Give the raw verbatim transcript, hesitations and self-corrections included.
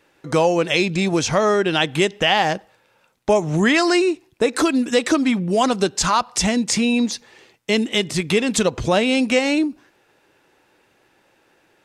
ago and A D was hurt, and I get that. But really, they couldn't they couldn't be one of the top ten teams in, in to get into the play-in game?